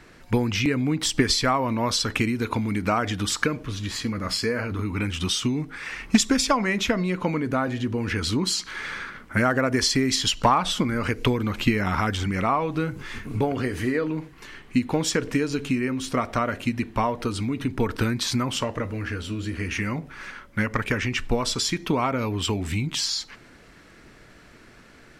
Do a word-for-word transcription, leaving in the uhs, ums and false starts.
Bom dia muito especial à nossa querida comunidade dos Campos de Cima da Serra, do Rio Grande do Sul, especialmente à minha comunidade de Bom Jesus. É agradecer esse espaço, né, o retorno aqui à Rádio Esmeralda, bom revê-lo, e com certeza que iremos tratar aqui de pautas muito importantes, não só para Bom Jesus e região, né, para que a gente possa situar os ouvintes